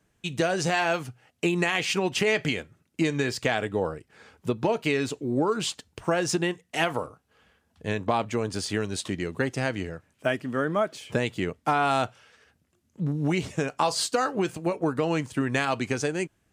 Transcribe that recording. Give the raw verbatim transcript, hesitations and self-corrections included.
He does have a national champion in this category. The book is Worst President Ever. And Bob joins us here in the studio. Great to have you here. Thank you very much. Thank you. Uh, we I'll start with what we're going through now, because I think